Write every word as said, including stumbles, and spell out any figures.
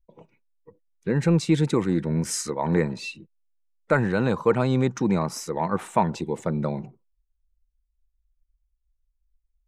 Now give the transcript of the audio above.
人生其实就是一种死亡练习，但是人类何尝因为注定要死亡而放弃过奋斗呢？